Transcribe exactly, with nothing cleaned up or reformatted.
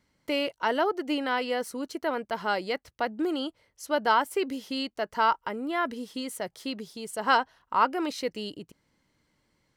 ते अलौद् दीनाय सूचितवन्तः यत् पद्मिनी स्वदासीभिः तथा अन्याभिः सखीभिः सह आगमिष्यति इति।